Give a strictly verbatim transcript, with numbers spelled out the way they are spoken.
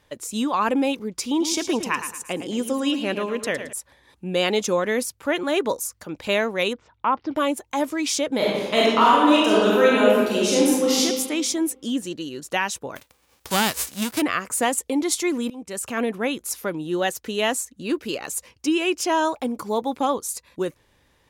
lets you automate routine shipping tasks and easily handle returns. Manage orders, print labels, compare rates, optimize every shipment, and automate delivery notifications with ShipStation's easy-to-use dashboard. Plus, you can access industry-leading discounted rates from U S P S, U P S, D H L, and Global Post with